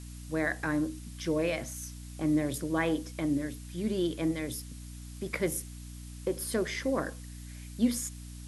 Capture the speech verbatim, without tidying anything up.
where I'm joyous and there's light and there's beauty and there's, because it's so short. You